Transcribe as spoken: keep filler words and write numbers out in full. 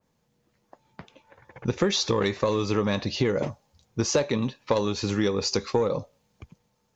The first story follows a romantic hero, the second follows his realistic foil.